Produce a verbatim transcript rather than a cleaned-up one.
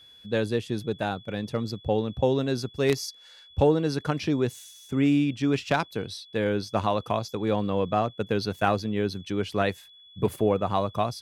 there's issues with that. But in terms of Poland, Poland is a place, Poland is a country with three Jewish chapters. There's the Holocaust that we all know about, but there's a thousand years of Jewish life before the Holocaust.